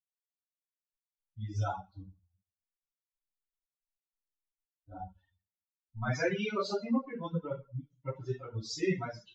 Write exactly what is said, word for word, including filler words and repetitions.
Exato. Tá. Mas aí eu só tenho uma pergunta para fazer para você, mas